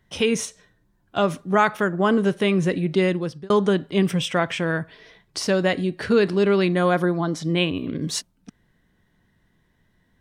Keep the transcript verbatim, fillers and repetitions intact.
case of Rockford, one of the things that you did was build the infrastructure so that you could literally know everyone's names.